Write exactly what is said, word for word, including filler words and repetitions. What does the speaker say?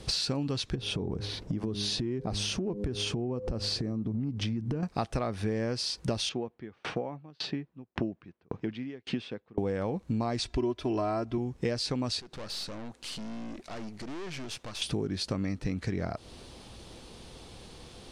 são das pessoas. E você, a sua pessoa está sendo medida através da sua performance no púlpito. Eu diria que isso é cruel, mas, por outro lado, essa é uma situação que a igreja e os pastores também têm criado.